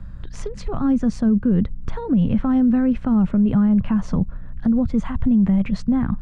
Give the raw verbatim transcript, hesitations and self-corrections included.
Since your eyes are so good, tell me if I am very far from the Iron Castle, and what is happening there just now.